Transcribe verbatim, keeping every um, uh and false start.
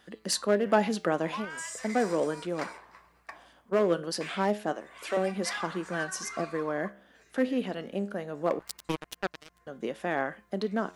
escorted by his brother Haynes and by Roland York. Roland was in high feather, throwing his haughty glances everywhere, for he had an inkling of what was the of the affair, and did not